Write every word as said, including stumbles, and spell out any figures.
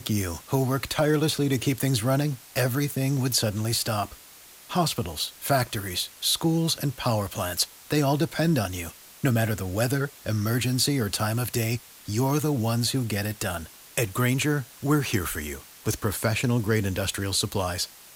you, who work tirelessly to keep things running, everything would suddenly stop. Hospitals, factories, schools, and power plants, they all depend on you. No matter the weather, emergency, or time of day, you're the ones who get it done. At Grainger, we're here for you with professional-grade industrial supplies.